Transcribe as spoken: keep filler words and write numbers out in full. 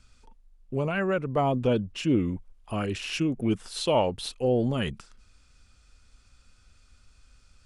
When I read about that Jew, I shook with sobs all night.